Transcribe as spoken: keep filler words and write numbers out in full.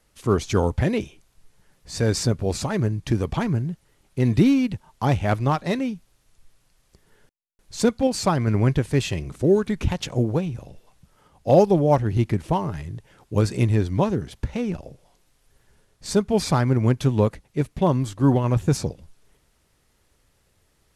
"First your penny." Says Simple Simon to the pieman, "Indeed, I have not any." Simple Simon went a-fishing for to catch a whale. All the water he could find was in his mother's pail. Simple Simon went to look if plums grew on a thistle.